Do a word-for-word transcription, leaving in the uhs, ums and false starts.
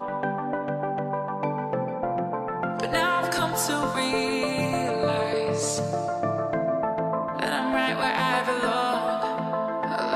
But now I've come to realize that I'm right where I belong.